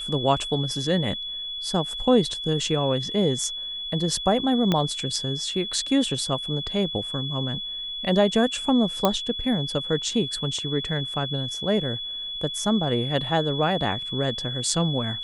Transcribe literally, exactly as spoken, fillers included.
for the watchful Missus Innet, self-poised though she always is, and despite my remonstrances, she excused herself from the table for a moment, and I judged from the flushed appearance of her cheeks when she returned five minutes later that somebody had had the riot act read to her somewhere.